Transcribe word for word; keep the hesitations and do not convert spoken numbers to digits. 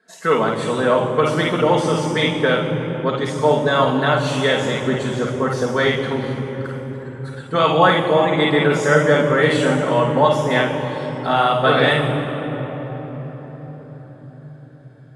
It's true, actually. Uh, But we could also speak uh, what is called now Naziazic, which is, of course, a way to to avoid calling it either Serbian, Croatian, or Bosnian. Uh, but right. then